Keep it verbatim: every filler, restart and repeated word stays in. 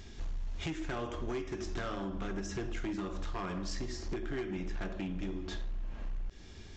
He felt weighted down by the centuries of time since the pyramid had been built.